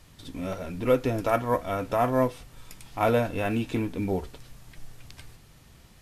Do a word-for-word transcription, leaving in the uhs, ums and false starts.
دلوقتي هنتعرف على يعني ايه كلمة import.